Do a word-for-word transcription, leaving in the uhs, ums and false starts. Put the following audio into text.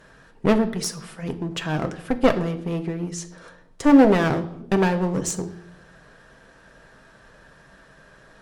Never be so frightened, child. Forget my vagaries. Tell me now, and I will listen.